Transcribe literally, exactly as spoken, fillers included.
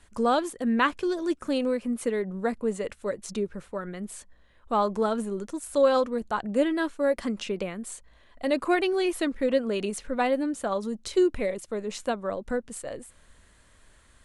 Gloves immaculately clean were considered requisite for its due performance, while gloves a little soiled were thought good enough for a country dance, and accordingly some prudent ladies provided themselves with two pairs for their several purposes.